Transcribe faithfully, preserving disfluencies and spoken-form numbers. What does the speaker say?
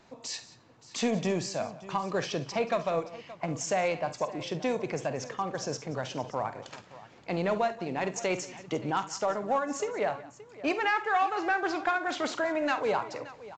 to do so. Congress should take a vote and say that's what we should do because that is Congress's congressional prerogative. And you know what? The United States did not start a war in Syria, even after all those members of Congress were screaming that we ought to.